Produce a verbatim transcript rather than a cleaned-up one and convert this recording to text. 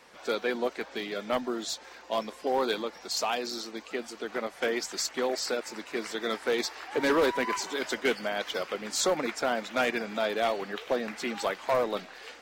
Uh, they look at the uh, numbers on the floor, they look at the sizes of the kids that they're going to face, the skill sets of the kids they're going to face, and they really think it's it's a good matchup. I mean, so many times, night in and night out, when you're playing teams like Harlan